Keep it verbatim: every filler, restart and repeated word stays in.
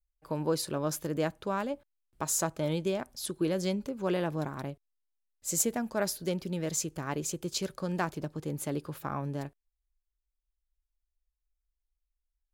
con voi sulla vostra idea attuale, passate a un'idea su cui la gente vuole lavorare. Se siete ancora studenti universitari, siete circondati da potenziali co-founder.